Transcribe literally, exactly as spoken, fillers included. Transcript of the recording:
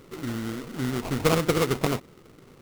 y, y sinceramente creo que estamos